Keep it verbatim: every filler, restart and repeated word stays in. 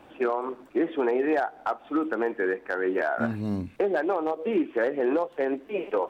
que es una idea absolutamente descabellada. Uh-huh. Es la no noticia, es el no sentido.